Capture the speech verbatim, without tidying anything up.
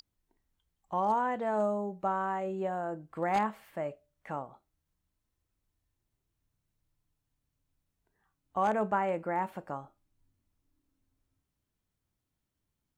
autobiographical, autobiographical.